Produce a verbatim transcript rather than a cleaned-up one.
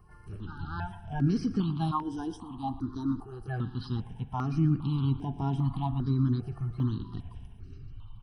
A, mislite li da je ovo zaista urgentna tema koju treba posvetiti pažnju ili ta pažnja treba da ima neki kontinuitet?